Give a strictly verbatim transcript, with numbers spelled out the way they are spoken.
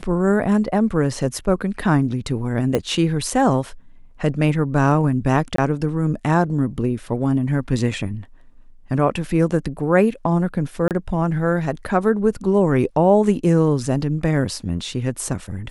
emperor and empress had spoken kindly to her, and that she herself had made her bow and backed out of the room admirably for one in her position, and ought to feel that the great honor conferred upon her had covered with glory all the ills and embarrassments she had suffered.